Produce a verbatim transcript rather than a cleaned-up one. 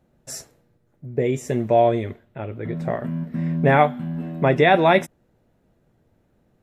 bass and volume out of the guitar. Now, my dad likes